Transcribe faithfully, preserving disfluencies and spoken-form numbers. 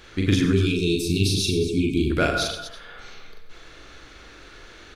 because you're really, it's necessary for you to be your best.